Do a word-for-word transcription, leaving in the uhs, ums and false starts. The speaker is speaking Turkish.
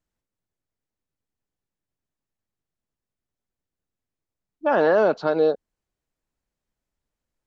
Yani evet hani